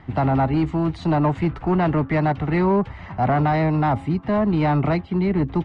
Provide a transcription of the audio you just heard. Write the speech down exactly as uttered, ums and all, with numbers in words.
Antananarivo tsy nanao fitokoana andreo mpianatra ireo raha navita ny any raikiny ireo